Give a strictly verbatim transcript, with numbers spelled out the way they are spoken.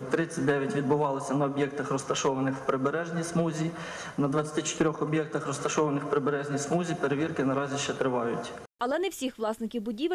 тридцять дев'ять відбувалося на об'єктах, розташованих в прибережній смузі. На двадцяти чотирьох об'єктах, розташованих в прибережній смузі, перевірки наразі ще тривають. Але не всіх власників будівель